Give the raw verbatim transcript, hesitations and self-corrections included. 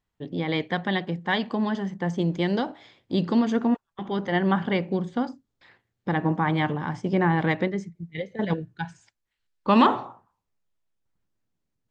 y a la etapa en la que está y cómo ella se está sintiendo y cómo yo como mamá puedo tener más recursos para acompañarla. Así que nada, de repente si te interesa, la buscas. ¿Cómo?